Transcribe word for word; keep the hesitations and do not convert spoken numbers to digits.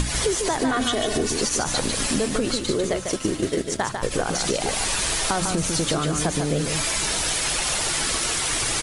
Is that matter of Mister Sutton, the priest who was executed at Stafford last year? Asked Mister John suddenly.